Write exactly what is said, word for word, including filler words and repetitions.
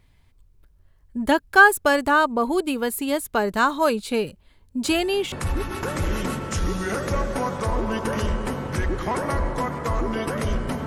ધક્કા સ્પર્ધા બહુદિવસીય સ્પર્ધા હોય છે, જેની